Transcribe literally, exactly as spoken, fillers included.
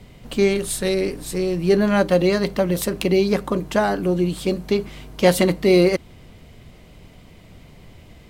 que se, se dieran a la tarea de establecer querellas contra los dirigentes que hacen este